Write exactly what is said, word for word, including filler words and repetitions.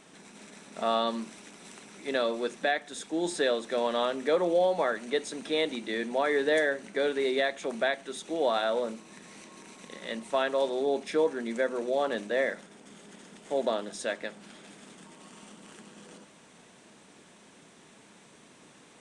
Um, you know, with back to school sales going on, go to Walmart and get some candy, dude. And while you're there, go to the actual back to school aisle and and find all the little children you've ever wanted there. Hold on a second.